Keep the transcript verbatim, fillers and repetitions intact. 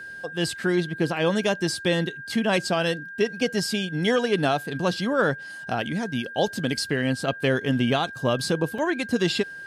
this cruise because I only got to spend two nights on it. Didn't get to see nearly enough. And plus, you were uh, you had the ultimate experience up there in the yacht club. So before we get to the ship,